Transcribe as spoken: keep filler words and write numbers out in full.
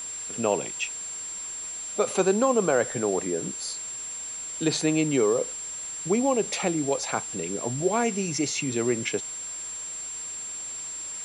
of knowledge. But for the non-American audience listening in Europe, we want to tell you what's happening and why these issues are interesting.